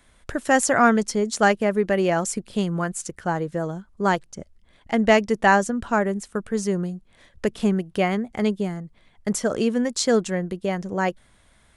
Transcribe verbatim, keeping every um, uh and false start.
Professor Armitage, like everybody else who came once to Cloudy Villa, liked it, and begged a thousand pardons for presuming, but came again and again, until even the children began to like